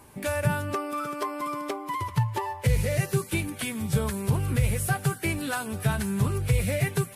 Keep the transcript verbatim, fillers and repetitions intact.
Karang ehe dukin kim jong un me satutin langkan